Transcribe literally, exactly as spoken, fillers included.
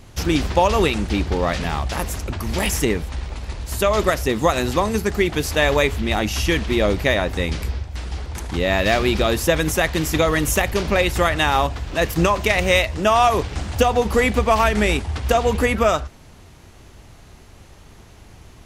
actually following people right now. That's aggressive. So aggressive. Right, as long as the creepers stay away from me, I should be okay, I think. Yeah, there we go. Seven seconds to go. We're in second place right now. Let's not get hit. No! Double creeper behind me. Double creeper.